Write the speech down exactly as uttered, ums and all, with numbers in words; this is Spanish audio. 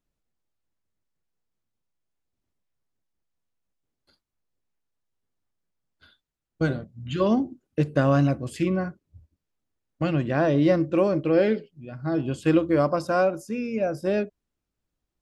Bueno, yo estaba en la cocina. Bueno, ya ella entró, entró él. Y, ajá, yo sé lo que va a pasar, sí, hacer.